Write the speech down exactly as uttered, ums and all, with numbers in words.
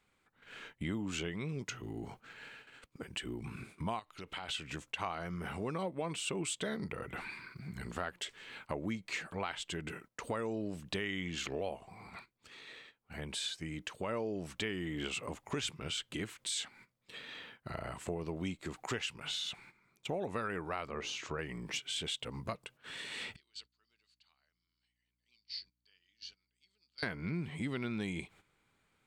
using to, to mark the passage of time were not once so standard. In fact, a week lasted twelve days long. Hence the twelve days of Christmas gifts uh, for the week of Christmas. It's all a very rather strange system, but it was a primitive time in ancient days, and even then, even in the